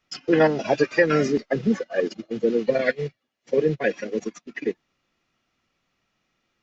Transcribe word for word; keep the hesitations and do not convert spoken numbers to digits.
Früher hatte Ken sich ein Hufeisen an seinen Wagen vor den Beifahrersitz geklebt.